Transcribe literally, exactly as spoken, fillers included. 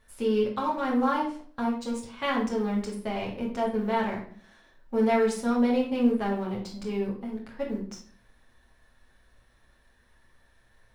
See, all my life, I've just had to learn to say it doesn't matter, when there were so many things I wanted to do and couldn't.